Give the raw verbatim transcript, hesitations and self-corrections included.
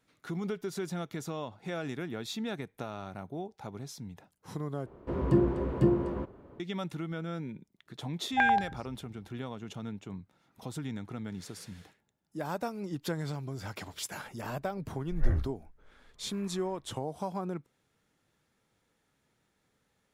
그분들 뜻을 생각해서 해야 할 일을 열심히 하겠다라고 답을 했습니다. 훈훈한 얘기만 들으면은 그 정치인의 발언처럼 좀 들려가지고 저는 좀 거슬리는 그런 면이 있었습니다. 야당 입장에서 한번 생각해 봅시다. 야당 본인들도 심지어 저 화환을